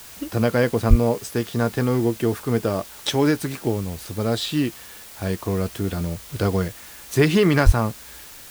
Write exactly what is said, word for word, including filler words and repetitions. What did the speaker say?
田中彩子さんの素敵な手の動きを含めた超絶技巧の素晴らしい、はい、コロラトゥーラの歌声、ぜひ皆さん